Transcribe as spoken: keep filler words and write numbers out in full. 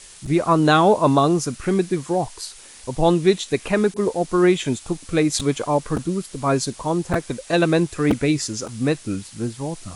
We are now among the primitive rocks, upon which the chemical operations took place which are produced by the contact of elementary bases of metals with water.